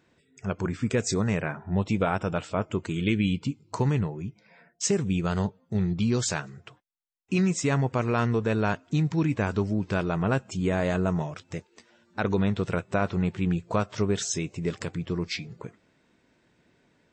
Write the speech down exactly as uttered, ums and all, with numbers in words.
La purificazione era motivata dal fatto che i Leviti, come noi, servivano un Dio santo. Iniziamo parlando della impurità dovuta alla malattia e alla morte, argomento trattato nei primi quattro versetti del capitolo cinque.